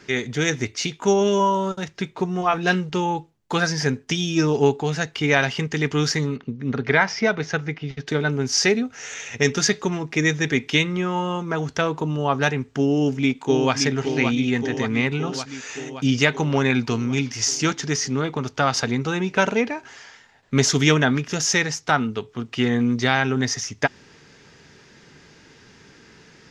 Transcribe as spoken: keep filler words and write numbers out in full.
Eh, yo desde chico estoy como hablando cosas sin sentido o cosas que a la gente le producen gracia a pesar de que yo estoy hablando en serio. Entonces como que desde pequeño me ha gustado como hablar en público, hacerlos reír, entretenerlos. Y ya como en el dos mil dieciocho diecinueve cuando estaba saliendo de mi carrera, me subí a una micro a hacer stand-up porque ya lo necesitaba.